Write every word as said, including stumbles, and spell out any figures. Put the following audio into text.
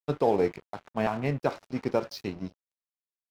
Nadolig ac mae angen dathlu gyda'r teulu.